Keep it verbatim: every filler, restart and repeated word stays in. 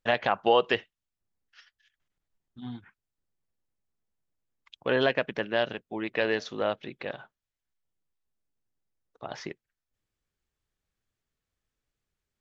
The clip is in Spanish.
Era Capote. Mm. ¿Cuál es la capital de la República de Sudáfrica? Fácil.